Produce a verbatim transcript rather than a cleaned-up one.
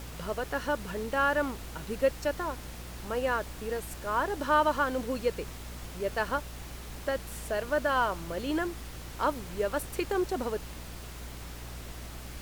भवतः भण्डारम् अभिगच्छता मया तिरस्कारभावः अनुभूयते, यतः तत् सर्वदा मलिनम्, अव्यवस्थितं च भवति।